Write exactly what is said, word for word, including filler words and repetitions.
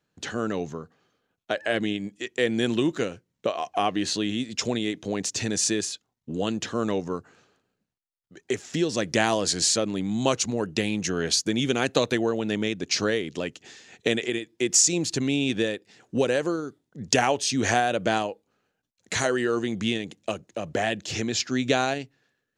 turnover. I, I mean, and then Luka, obviously, he twenty-eight points, ten assists, one turnover. It feels like Dallas is suddenly much more dangerous than even I thought they were when they made the trade. Like, and it, it it seems to me that whatever doubts you had about Kyrie Irving being a, a bad chemistry guy,